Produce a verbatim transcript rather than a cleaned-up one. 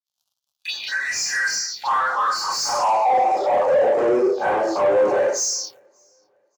Fireworks are set off and fireworks.